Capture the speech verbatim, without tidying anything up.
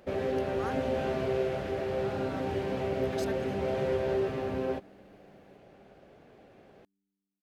Așa că